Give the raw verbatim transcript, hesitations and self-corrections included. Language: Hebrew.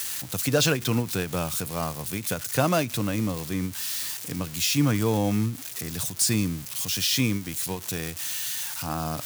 תפקידה של העיתונות בחברה הערבית, ועד כמה העיתונאים הערבים מרגישים היום לחוצים, חוששים בעקבות